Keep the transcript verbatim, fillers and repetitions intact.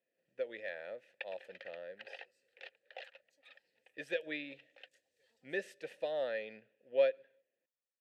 that we have oftentimes is that we misdefine what